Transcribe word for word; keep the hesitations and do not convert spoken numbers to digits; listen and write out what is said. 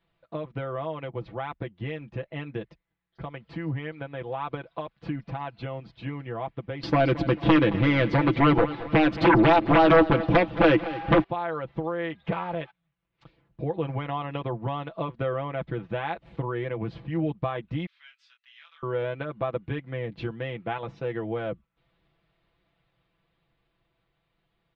of their own. It was Rapp again to end it. Coming to him, then they lob it up to Todd Jones Junior Off the baseline, it's McKinnon. Hands on the dribble. Finds two. Rapp wide open. Pump fake. He'll fire a three. Got it. Portland went on another run of their own after that three, and it was fueled by defense at the other end by the big man, Jermaine Balasager-Webb.